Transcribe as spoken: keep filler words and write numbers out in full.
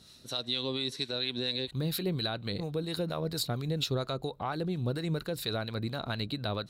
साथियों को भी इसकी तरगीब देंगे। महफिल मिलाद में मुबल्लिग दावत इस्लामी ने शुरका को आलमी मदनी मरकज़ फैज़ान मदीना आने की दावत